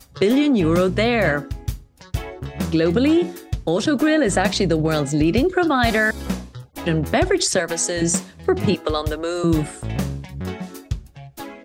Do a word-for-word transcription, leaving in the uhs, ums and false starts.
billion euro there. Globally, Autogrill is actually the world's leading provider in beverage services for people on the move.